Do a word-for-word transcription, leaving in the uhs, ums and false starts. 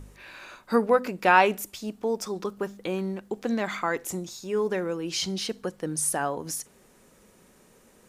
Her work guides people to look within, open their hearts, and heal their relationship with themselves.